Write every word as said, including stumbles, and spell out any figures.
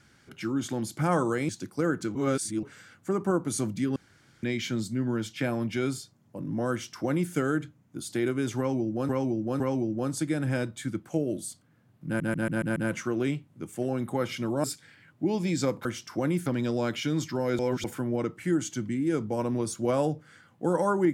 Jerusalem's power reign declarative was sealed for the purpose of dealing with the nation's numerous challenges. On March twenty-third, the state of Israel will, one, will, one, will once again head to the polls. Na- na- na- na- naturally, the following question arises: will these upcoming twenty-coming elections draw us from what appears to be a bottomless well, or are we